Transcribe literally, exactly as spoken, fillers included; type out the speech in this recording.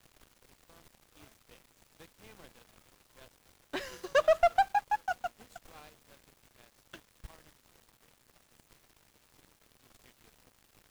The camera doesn't work. That's this ride represents part of the